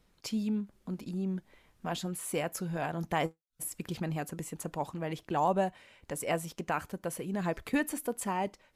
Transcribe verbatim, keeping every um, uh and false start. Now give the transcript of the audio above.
Team und ihm war schon sehr zu hören. Und da ist wirklich mein Herz ein bisschen zerbrochen, weil ich glaube, dass er sich gedacht hat, dass er innerhalb kürzester Zeit